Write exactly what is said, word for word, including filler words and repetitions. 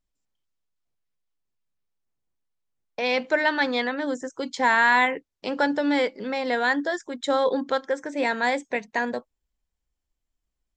Eh, por la mañana me gusta escuchar, en cuanto me, me levanto, escucho un podcast que se llama Despertando.